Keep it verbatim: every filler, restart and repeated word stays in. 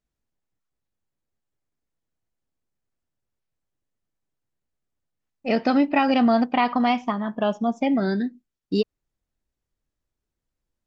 Eu tô me programando para começar na próxima semana.